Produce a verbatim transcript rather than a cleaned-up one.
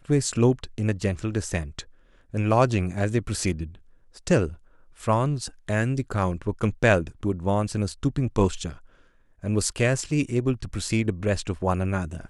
pathway sloped in a gentle descent, enlarging as they proceeded. Still, Franz and the Count were compelled to advance in a stooping posture, and were scarcely able to proceed abreast of one another.